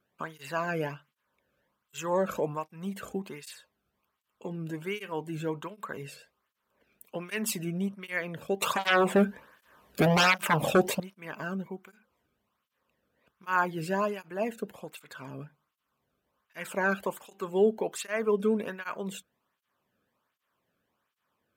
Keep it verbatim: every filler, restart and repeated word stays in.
van Jesaja. Zorgen om wat niet goed is. Om de wereld die zo donker is. Om mensen die niet meer in God geloven, de naam van God niet meer aanroepen. Maar Jesaja blijft op God vertrouwen. Hij vraagt of God de wolken opzij wil doen en naar ons